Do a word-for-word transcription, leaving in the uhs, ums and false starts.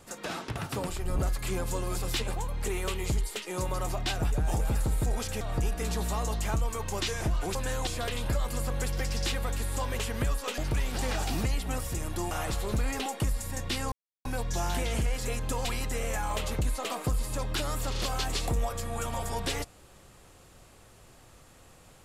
Sou um gênio nato que evoluiu sozinho. Criei um ninjutsu em uma nova era. Ouvi sussurros que entende o valor que há no meu poder. O meu Sharingan trouxe a perspectiva que somente meus olhos compreender. Mesmo eu sendo mais, foi meu irmão que sucedeu meu pai, que rejeitou o ideal de que só com a força se alcança a paz. Com ódio eu não vou deixar.